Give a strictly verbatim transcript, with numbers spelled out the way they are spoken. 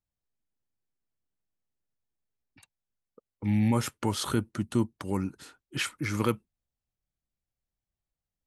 Moi, je penserais plutôt pour... l- Je, je verrais